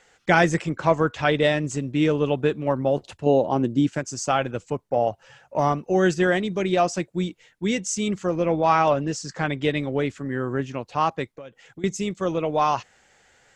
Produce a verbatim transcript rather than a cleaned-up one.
guys that can cover tight ends and be a little bit more multiple on the defensive side of the football? Um, or is there anybody else? Like we, we had seen for a little while, and this is kind of getting away from your original topic, but we had seen for a little while